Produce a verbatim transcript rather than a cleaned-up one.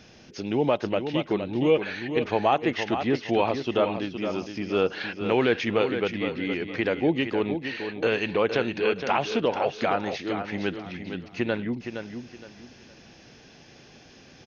nur Mathematik und nur Informatik studierst, wo hast du dann dieses, diese Knowledge über, über die, die Pädagogik und äh, in Deutschland äh, darfst du doch auch gar nicht irgendwie mit, mit Kindern, Jugendkindern, Jugendkindern